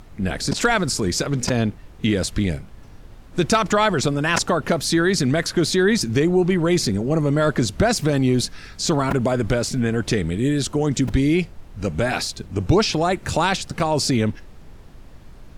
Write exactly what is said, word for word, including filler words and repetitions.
Next, it's Travis Lee, seven ten E S P N. The top drivers on the NASCAR Cup Series and Mexico Series, they will be racing at one of America's best venues, surrounded by the best in entertainment. It is going to be the best. The Busch Light Clash at the Coliseum.